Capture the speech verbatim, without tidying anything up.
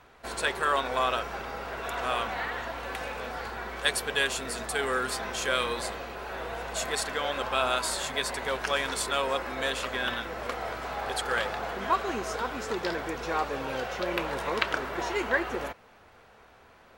To take her on a lot of um, expeditions and tours and shows. She gets to go on the bus. She gets to go play in the snow up in Michigan, and it's great. And Buckley's obviously done a good job in uh, training her vocally, but she did great today.